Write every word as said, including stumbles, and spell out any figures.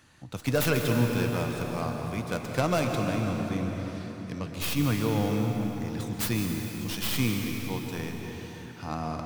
תפקידה של העיתונות בחברה הערבית, ועד כמה העיתונאים הערבים הם מרגישים היום לחוצים, חוששים בעקבות